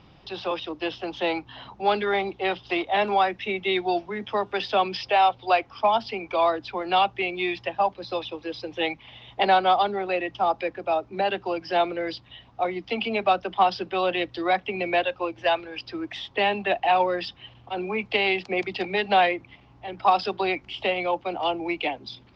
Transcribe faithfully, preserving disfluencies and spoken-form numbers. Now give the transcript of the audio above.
to social distancing, wondering if the N Y P D will repurpose some staff like crossing guards who are not being used to help with social distancing. And on an unrelated topic about medical examiners, are you thinking about the possibility of directing the medical examiners to extend the hours on weekdays, maybe to midnight, and possibly staying open on weekends?